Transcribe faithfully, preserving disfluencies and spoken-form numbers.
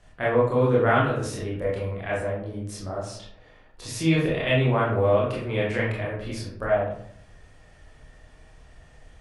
I will go the round of the city begging, as I needs must, to see if any one will give me a drink and a piece of bread.